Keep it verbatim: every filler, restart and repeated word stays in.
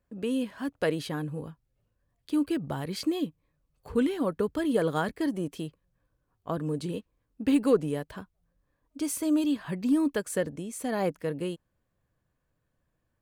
بے حد پریشان ہوا کیونکہ بارش نے کھلے آٹو پر یلغار کر دی تھی اور مجھے بھگو دیا تھا، جس سے میری ہڈیوں تک سردی سرایت کر گئی۔